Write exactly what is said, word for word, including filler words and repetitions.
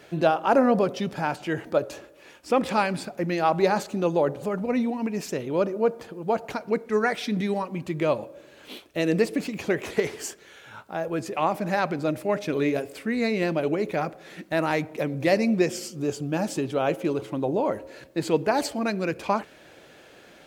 And uh, I don't know about you, Pastor, but sometimes, I mean, I'll be asking the Lord, Lord, what do you want me to say? What what what what direction do you want me to go? And in this particular case, uh, which often happens, unfortunately, at three a.m. I wake up and I am getting this, this message, I feel it's from the Lord. And so that's what I'm going to talk